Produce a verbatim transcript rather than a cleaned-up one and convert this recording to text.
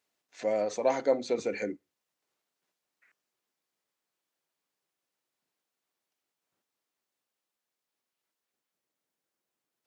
فصراحة كان مسلسل حلو.